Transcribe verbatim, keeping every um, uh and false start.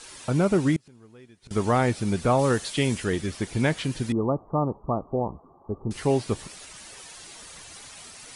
Another reason related to the rise in the dollar exchange rate is the connection to the electronic platform that controls the